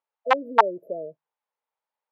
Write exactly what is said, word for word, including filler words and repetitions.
Aviator